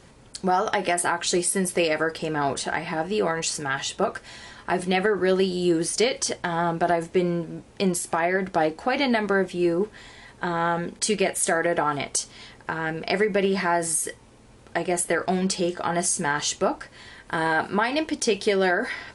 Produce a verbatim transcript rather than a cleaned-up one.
well, I guess actually since they ever came out, I have the Orange Smash book. I've never really used it, um, but I've been inspired by quite a number of you um, to get started on it. Um, everybody has, I guess, their own take on a Smash book. Uh, mine in particular,